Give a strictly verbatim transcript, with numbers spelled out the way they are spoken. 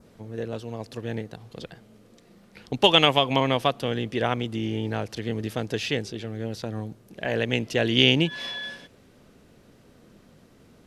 Vederla su un altro pianeta, cos'è? Un po' come hanno fatto le piramidi in altri film di fantascienza, diciamo che erano elementi alieni.